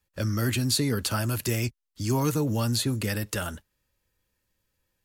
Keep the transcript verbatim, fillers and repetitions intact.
Emergency or time of day, you're the ones who get it done.